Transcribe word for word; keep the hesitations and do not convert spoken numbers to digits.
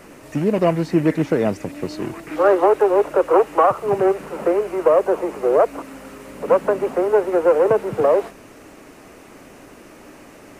diskutieren oder haben Sie es hier wirklich schon ernsthaft versucht? Ja, ich wollte jetzt den Druck machen, um eben zu sehen, wie weit er sich wehrt. Und habe dann gesehen, dass ich also relativ leicht